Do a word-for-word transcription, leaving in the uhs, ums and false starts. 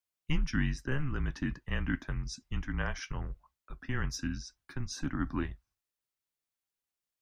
Injuries then limited Anderton's international appearances considerably.